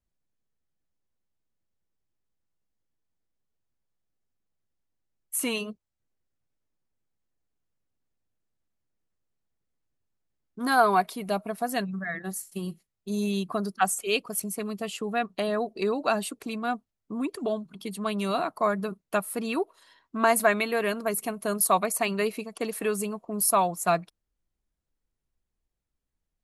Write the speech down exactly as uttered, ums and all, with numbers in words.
Sim. Não, aqui dá pra fazer no inverno, assim. E quando tá seco, assim, sem muita chuva, é, é eu, eu acho o clima muito bom, porque de manhã acorda, tá frio, mas vai melhorando, vai esquentando, o sol vai saindo, aí fica aquele friozinho com sol, sabe?